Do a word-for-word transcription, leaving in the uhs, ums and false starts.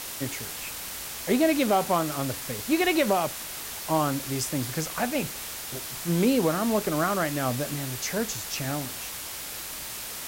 your church? Are you going to give up on, on the faith? You're going to give up on these things? Because I think, for me, when I'm looking around right now, that, man, the church is challenged.